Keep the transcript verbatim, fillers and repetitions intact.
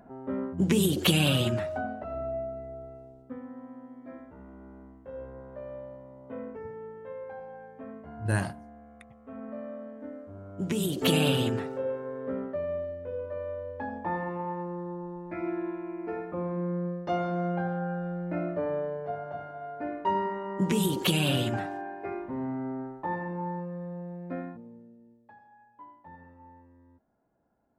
B game. That. B game. B game.